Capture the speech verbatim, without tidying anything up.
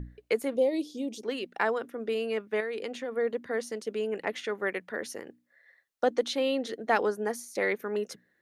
It's a very huge leap. I went from being a very introverted person to being an extroverted person, but the change that was necessary for me to